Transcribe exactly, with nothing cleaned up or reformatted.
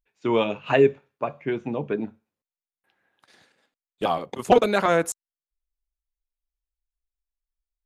so äh, halb Backösen noch bin. Ja, bevor dann nachher jetzt